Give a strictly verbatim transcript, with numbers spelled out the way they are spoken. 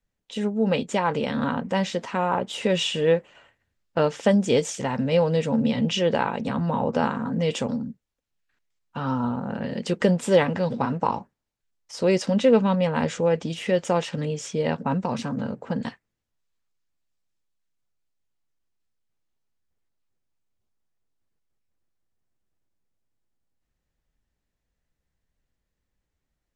就是物美价廉啊，但是它确实，呃，分解起来没有那种棉质的啊、羊毛的啊那种啊、就更自然、更环保。所以从这个方面来说，的确造成了一些环保上的困难。